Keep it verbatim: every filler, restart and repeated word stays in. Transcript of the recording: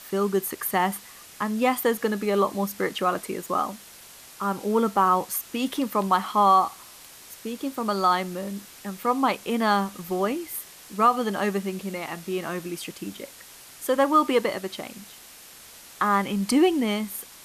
feel-good success. And yes, there's going to be a lot more spirituality as well. I'm all about speaking from my heart, speaking from alignment and from my inner voice rather than overthinking it and being overly strategic. So there will be a bit of a change. And in doing this,